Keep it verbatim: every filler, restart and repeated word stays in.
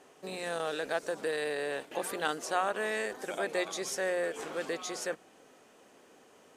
Legate de cofinanțare trebuie decise, trebuie decise